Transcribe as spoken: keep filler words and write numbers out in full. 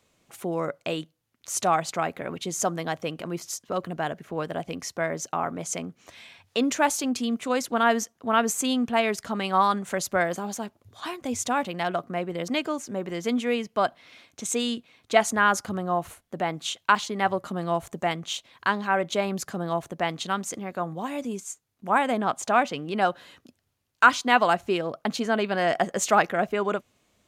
for a star striker, which is something I think, and we've spoken about it before, that I think Spurs are missing. Interesting team choice. When I was when I was seeing players coming on for Spurs, I was like, why aren't they starting? Now look, maybe there's niggles, maybe there's injuries, but to see Jess Naz coming off the bench, Ashley Neville coming off the bench, Anghara James coming off the bench, and I'm sitting here going, why are these why are they not starting? You know, Ash Neville, I feel, and she's not even a, a striker, I feel would have